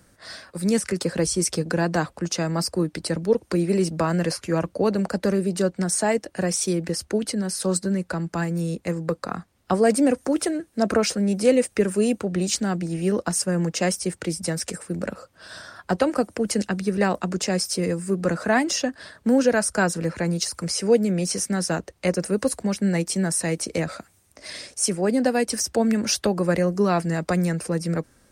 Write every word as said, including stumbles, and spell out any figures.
В нескольких российских городах, включая Москву и Петербург, появились баннеры с ку ар кодом, который ведет на сайт «Россия без Путина», созданный компанией эф бэ ка. А Владимир Путин на прошлой неделе впервые публично объявил о своем участии в президентских выборах. О том, как Путин объявлял об участии в выборах раньше, мы уже рассказывали в «Хроническом сегодня» месяц назад. Этот выпуск можно найти на сайте «Эхо». Сегодня давайте вспомним, что говорил главный оппонент Владимира